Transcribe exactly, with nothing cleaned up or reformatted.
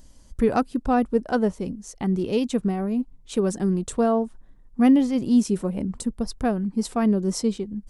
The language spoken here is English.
Preoccupied with other things and the age of Mary, she was only twelve, rendered it easy for him to postpone his final decision.